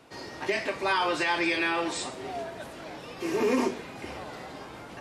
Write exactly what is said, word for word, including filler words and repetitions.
Get the flowers out of your nose.